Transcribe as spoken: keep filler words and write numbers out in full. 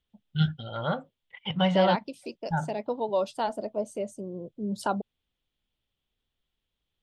Aham. Mas ela. Será que fica, Ah, será que eu vou gostar? Será que vai ser assim um sabor